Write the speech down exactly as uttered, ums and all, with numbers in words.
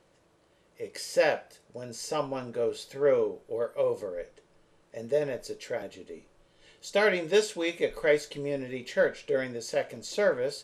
except when someone goes through or over it, and then it's a tragedy. Starting this week at Christ Community Church during the second service,